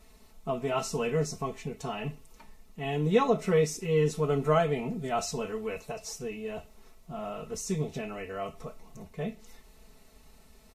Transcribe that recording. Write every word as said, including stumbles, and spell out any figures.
of the oscillator as a function of time. And the yellow trace is what I'm driving the oscillator with. That's the, uh, uh, the signal generator output. Okay.